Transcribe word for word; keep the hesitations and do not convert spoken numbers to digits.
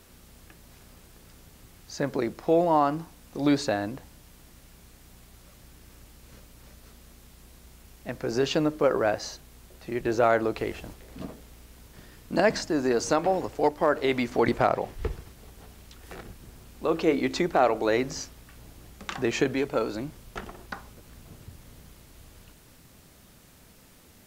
simply pull on the loose end and position the footrest to your desired location. Next is to assemble the four-part A B forty paddle. Locate your two paddle blades. They should be opposing.